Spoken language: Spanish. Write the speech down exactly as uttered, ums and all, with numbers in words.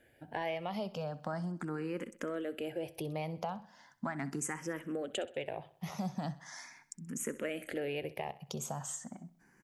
Además de que puedes incluir todo lo que es vestimenta, bueno, quizás ya es mucho, pero se puede excluir ca- quizás.